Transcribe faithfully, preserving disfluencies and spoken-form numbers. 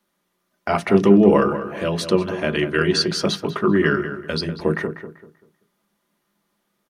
After the war, Hailstone had a very successful career as a portrait.